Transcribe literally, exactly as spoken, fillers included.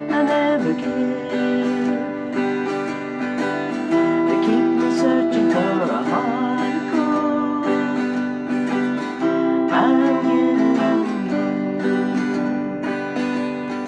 I never care. They keep me searching for a heart to call. I'm getting